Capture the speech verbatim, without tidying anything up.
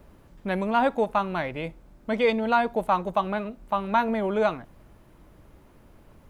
ไหนมึงเล่าให้กูฟังใหม่ดิเมื่อกี้ไอ้นุ้ยเล่าให้กูฟังกูฟังแม่งฟังแม่งไม่รู้เรื่อง